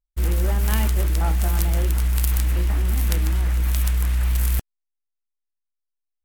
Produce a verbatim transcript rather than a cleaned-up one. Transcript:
Kyllä naiset saa ne isän ja naiset.